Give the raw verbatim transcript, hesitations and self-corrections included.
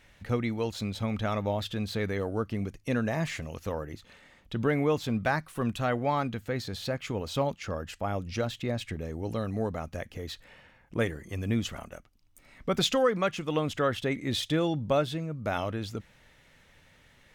Cody Wilson's hometown of Austin say they are working with international authorities to bring Wilson back from Taiwan to face a sexual assault charge filed just yesterday. We'll learn more about that case later in the news roundup. But the story much of the Lone Star State is still buzzing about is the